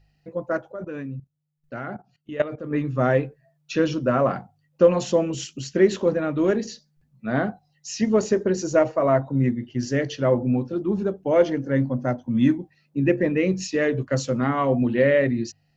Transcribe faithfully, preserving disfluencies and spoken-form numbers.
em contato com a Dani, tá? E ela também vai te ajudar lá. Então, nós somos os três coordenadores, né? Se você precisar falar comigo e quiser tirar alguma outra dúvida, pode entrar em contato comigo, independente se é educacional, mulheres,